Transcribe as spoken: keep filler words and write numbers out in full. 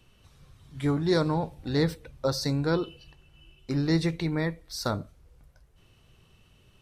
Giuliano left a single illegitimate son.